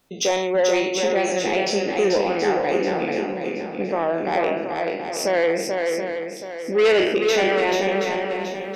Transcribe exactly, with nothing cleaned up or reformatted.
January twenty eighteen Google on our right now, right now. So, so, really quick turnaround.